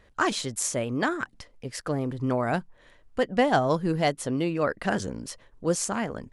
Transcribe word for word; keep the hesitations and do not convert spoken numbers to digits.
"I should say not," exclaimed Nora. But Belle, who had some New York cousins, was silent.